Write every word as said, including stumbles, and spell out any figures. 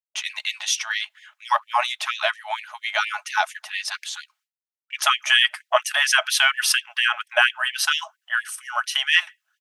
in the industry. Mark, why don't you tell everyone who we got on tap for today's episode? What's up, Jake? On today's episode, you're sitting down with Matt Ribasel, your former teammate.